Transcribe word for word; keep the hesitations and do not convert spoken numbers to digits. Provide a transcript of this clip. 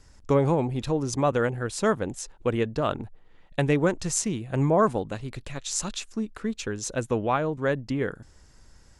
Going home, he told his mother and her servants what he had done, and they went to see and marveled that he could catch such fleet creatures as the wild red deer.